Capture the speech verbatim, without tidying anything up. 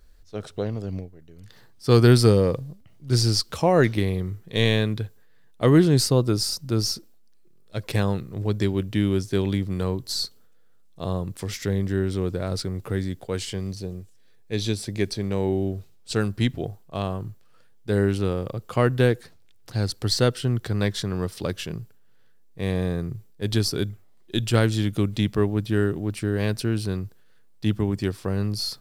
So explain to them what we're doing. So there's a this is card game, and I originally saw this this account. What they would do is they'll leave notes um, for strangers, or they ask them crazy questions, and it's just to get to know certain people. Um, there's a, a card deck has perception, connection, and reflection, and it just it it drives you to go deeper with your with your answers and deeper with your friends.